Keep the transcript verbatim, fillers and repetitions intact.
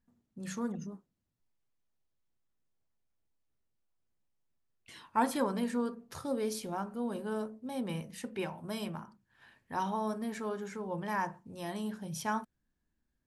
你说，你说。而且我那时候特别喜欢跟我一个妹妹，是表妹嘛，然后那时候就是我们俩年龄很相。